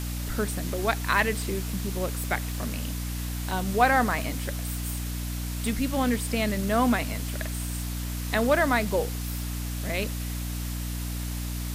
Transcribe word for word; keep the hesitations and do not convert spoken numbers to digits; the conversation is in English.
person, but what attitude can people expect from me? Um, what are my interests? Do people understand and know my interests? And what are my goals, right?